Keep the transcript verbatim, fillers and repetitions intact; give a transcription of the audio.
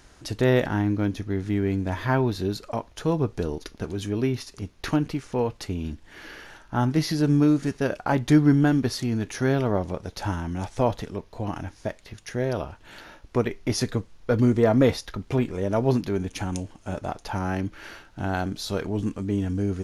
Today I am going to be reviewing the Houses October build that was released in twenty fourteen, and this is a movie that I do remember seeing the trailer of at the time, and I thought it looked quite an effective trailer, but it, it's a, a movie I missed completely, and I wasn't doing the channel at that time, um, so it wasn't being a movie